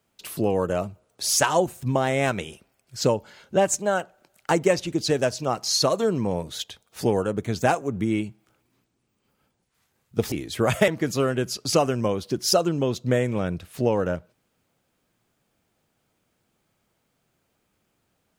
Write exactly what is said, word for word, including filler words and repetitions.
Florida, South Miami. So that's not, I guess you could say that's not southernmost Florida, because that would be the Keys, right? I'm concerned it's southernmost. It's southernmost mainland Florida.